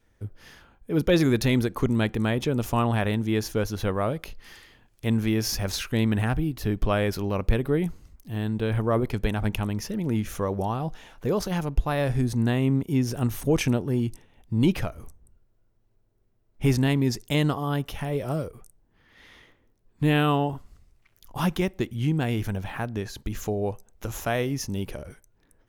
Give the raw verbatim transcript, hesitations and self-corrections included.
It was basically the teams that couldn't make the major, and the final had Envious versus Heroic. Envious have Scream and Happy, two players with a lot of pedigree, and uh, Heroic have been up and coming seemingly for a while. They also have a player whose name is, unfortunately, Niko. His name is N I K O. Now, I get that you may even have had this before the phase Niko.